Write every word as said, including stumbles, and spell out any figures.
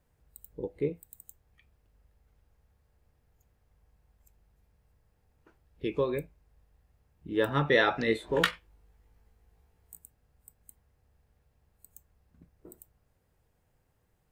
Okay, ठीक हो गया। यहां पे आपने इसको